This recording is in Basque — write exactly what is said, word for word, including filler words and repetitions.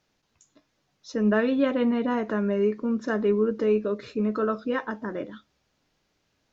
Sendagilearenera eta Medikuntza Liburutegiko Ginekologia atalera.